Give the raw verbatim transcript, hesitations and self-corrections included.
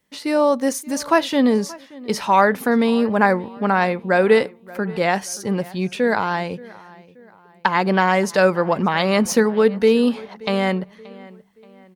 Seal, this this question is is hard for me. When I when I wrote it for guests in the future, I agonized over what my answer would be, and